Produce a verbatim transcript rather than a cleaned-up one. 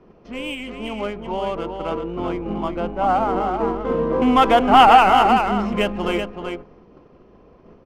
Свистни мой город родной Магадан, Магадан, светлый,